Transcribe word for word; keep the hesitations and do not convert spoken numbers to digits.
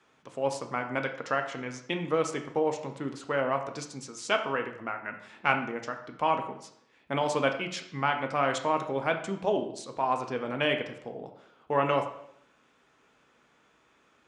The force of magnetic attraction is inversely proportional to the square of the distances separating the magnet and the attracted particles, and also that each magnetized particle had two poles, a positive and a negative pole, or a north